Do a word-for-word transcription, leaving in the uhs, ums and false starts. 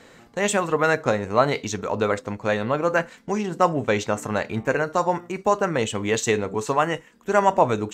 Będziesz miał zrobione kolejne zadanie i żeby odebrać tą kolejną nagrodę, musisz znowu wejść na stronę internetową i potem będziesz miał jeszcze jedno głosowanie, która mapa według